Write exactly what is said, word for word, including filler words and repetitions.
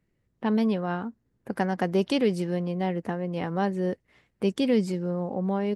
ためには、とかなんかできる自分になるためには、まず、できる自分を思い